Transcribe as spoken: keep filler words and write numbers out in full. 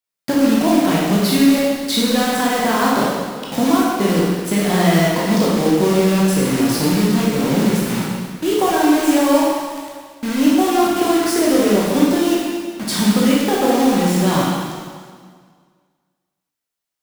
特に今回途中で中断された後、困ってる、えー、元高校留学生にはそういうタイプが多いですね。いい子なんですよ。日本の教育制度では本当にちゃんとできたと思うんですが、